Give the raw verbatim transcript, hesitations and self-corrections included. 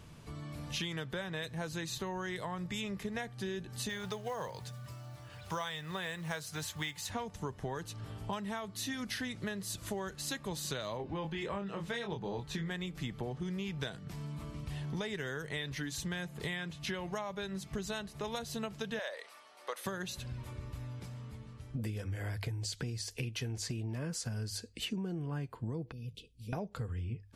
Gina Bennett has a story on being connected to the world. Brian Lynn has this week's health report on how two treatments for sickle cell will be unavailable to many people who need them. Later, Andrew Smith and Jill Robbins present the lesson of the day. But first, the American Space Agency NASA's human-like robot, Valkyrie,